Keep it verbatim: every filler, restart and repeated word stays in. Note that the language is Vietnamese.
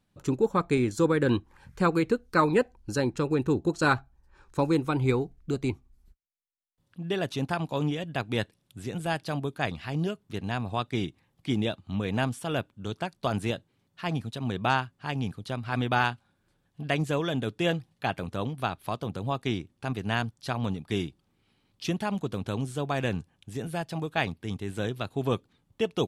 Trung Quốc Hoa Kỳ Joe Biden theo nghi thức cao nhất dành cho nguyên thủ quốc gia. Phóng viên Văn Hiếu đưa tin. Đây là chuyến thăm có ý nghĩa đặc biệt diễn ra trong bối cảnh hai nước Việt Nam và Hoa Kỳ kỷ niệm mười năm xác lập đối tác toàn diện hai nghìn không trăm mười ba đến hai nghìn không trăm hai mươi ba, đánh dấu lần đầu tiên cả Tổng thống và Phó Tổng thống Hoa Kỳ thăm Việt Nam trong một nhiệm kỳ. Chuyến thăm của Tổng thống Joe Biden diễn ra trong bối cảnh tình thế giới và khu vực tiếp tục